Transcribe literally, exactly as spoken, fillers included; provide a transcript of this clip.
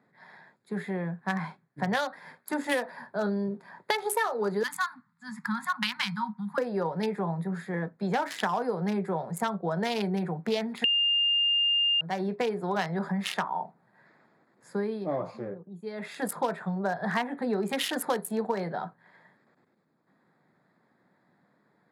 就是哎，反正就是嗯，但是像我觉得像可能像北美都不会有那种，就是比较少有那种像国内那种编制待一辈子，我感觉就很少，所以有一些试错成本，还是可以有一些试错机会的。